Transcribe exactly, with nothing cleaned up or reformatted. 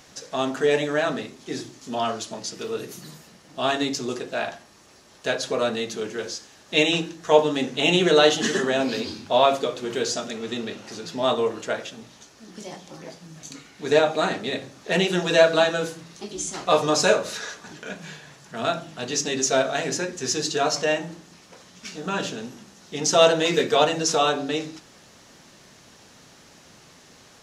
I'm creating around me is my responsibility. I need to look at that. That's what I need to address. Any problem in any relationship around me, I've got to address something within me, because it's my law of attraction. Without blame. Without blame, yeah. And even without blame of, of, of myself. Right? I just need to say, hang on a sec, this is just an emotion inside of me that got inside of me.